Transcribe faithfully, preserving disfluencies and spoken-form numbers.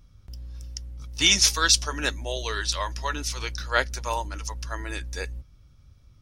These first permanent molars are important for the correct development of a permanent dent.